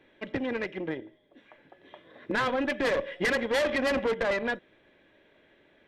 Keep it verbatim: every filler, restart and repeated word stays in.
மட்டுமே நினைக்கின்றேன். நான் வந்துட்டு எனக்கு வேர்க்குதேன்னு போயிட்டா என்ன